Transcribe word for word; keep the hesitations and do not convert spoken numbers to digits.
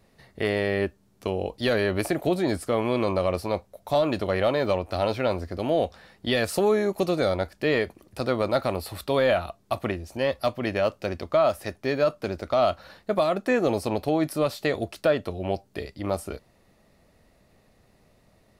えー、っといやいや別に個人で使うものなんだからそんな管理とかいらねえだろって話なんですけども、いやそういうことではなくて、例えば中のソフトウェアアプリですね、アプリであったりとか設定であったりとか、やっぱある程度のその統一はしておきたいと思っています。